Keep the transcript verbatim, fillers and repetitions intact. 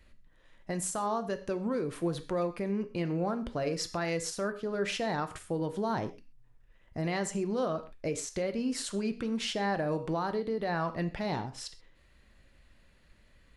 and saw that the roof was broken in one place by a circular shaft full of light. And as he looked, a steady, sweeping shadow blotted it out and passed.